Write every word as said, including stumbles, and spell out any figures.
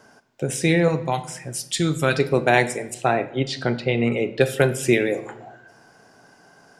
The cereal box has two vertical bags inside, each containing a different cereal.